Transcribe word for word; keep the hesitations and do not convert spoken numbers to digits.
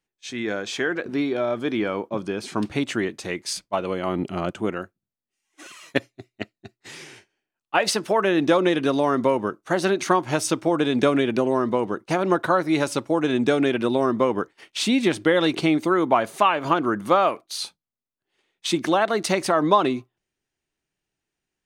She uh, shared the uh, video of this from Patriot Takes, by the way, on uh, Twitter. I've supported and donated to Lauren Boebert. President Trump has supported and donated to Lauren Boebert. Kevin McCarthy has supported and donated to Lauren Boebert. She just barely came through by five hundred votes. She gladly takes our money